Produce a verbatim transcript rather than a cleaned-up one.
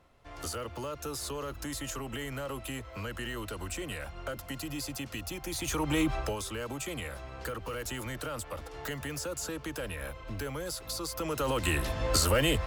Зарплата сорок тысяч рублей на руки на период обучения от пятидесяти пяти тысяч рублей после обучения. Корпоративный транспорт, компенсация питания, ДМС со стоматологией. Звони!